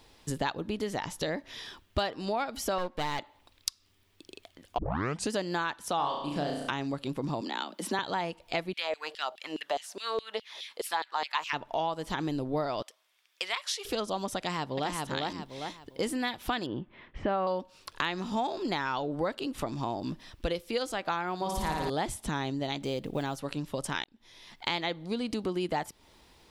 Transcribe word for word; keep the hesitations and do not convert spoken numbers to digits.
That would be disaster. But more of so that all answers are not solved because I'm working from home now. It's not like every day I wake up in the best mood. It's not like I have all the time in the world. It actually feels almost like I have less like I have, time. I have, I have. Isn't that funny? So I'm home now, working from home, but it feels like I almost have less time than I did when I was working full time. And I really do believe that's